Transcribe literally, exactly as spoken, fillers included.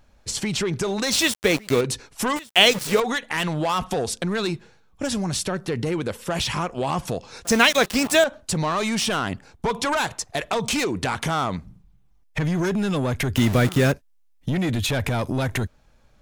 featuring delicious baked goods, fruit, eggs, yogurt, and waffles. And really, who doesn't want to start their day with a fresh, hot waffle? Tonight, La Quinta, tomorrow you shine. Book direct at L Q dot com. Have you ridden an electric e-bike yet? You need to check out Electric.